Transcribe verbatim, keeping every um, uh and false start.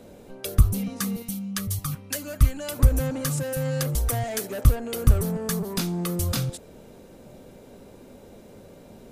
Guys got to know